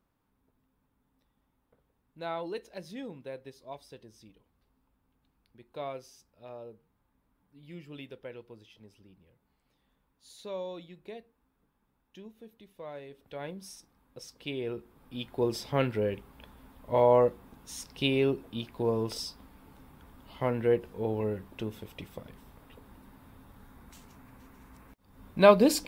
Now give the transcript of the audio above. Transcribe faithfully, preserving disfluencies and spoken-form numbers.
Now let's assume that this offset is zero, because uh, usually the pedal position is linear. So you get two hundred fifty-five times a scale equals one hundred, or scale equals one hundred over two hundred fifty-five. Now this